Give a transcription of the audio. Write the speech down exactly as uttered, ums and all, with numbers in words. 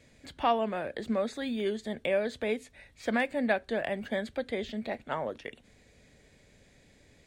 This polymer is mostly used in aerospace, semiconductor, and transportation technology.